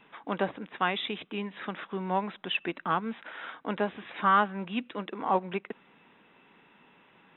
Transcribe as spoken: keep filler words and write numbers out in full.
und das im Zweischichtdienst von frühmorgens bis spät abends und dass es Phasen gibt und im Augenblick